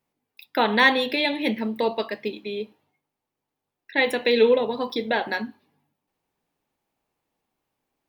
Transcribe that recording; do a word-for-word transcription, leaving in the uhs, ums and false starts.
ก่อนหน้านี้ก็ยังเห็นทำตัวปกติดีใครจะไปรู้หรอกว่าเขาคิดแบบนั้น